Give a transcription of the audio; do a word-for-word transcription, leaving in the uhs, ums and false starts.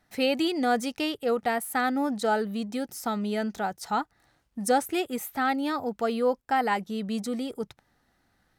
फेदी नजिकै एउटा सानो जलविद्युत संयन्त्र छ जसले स्थानीय उपयोगका लागि बिजुली उत्पादन गर्छ।